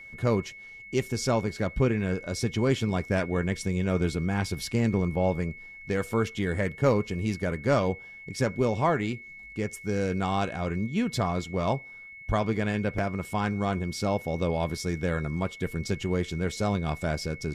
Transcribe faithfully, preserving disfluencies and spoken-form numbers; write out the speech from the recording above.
coach if the Celtics got put in a, a situation like that where next thing you know there's a massive scandal involving their first-year head coach and he's got to go, except Will Hardy gets the nod out in Utah as well. Probably going to end up having a fine run himself, although obviously they're in a much different situation. They're selling off assets, as